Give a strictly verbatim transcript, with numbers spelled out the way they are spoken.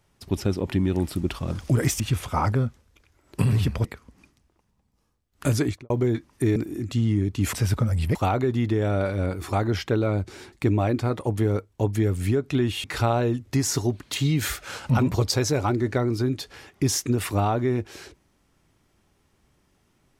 Prozessoptimierung zu betreiben. Oder ist die Frage, welche Pro- Also ich glaube, die, die Frage, die der Fragesteller gemeint hat, ob wir, ob wir wirklich radikal disruptiv mhm. an Prozesse herangegangen sind, ist eine Frage,